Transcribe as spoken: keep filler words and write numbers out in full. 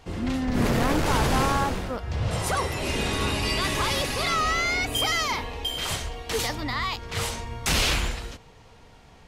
うん、なんかラップ超ありがたいフラッシュ痛くない。